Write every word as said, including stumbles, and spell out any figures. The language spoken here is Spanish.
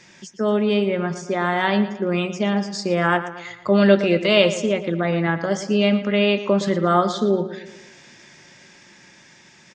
historia y demasiada influencia en la sociedad, como lo que yo te decía, que el vallenato ha siempre conservado su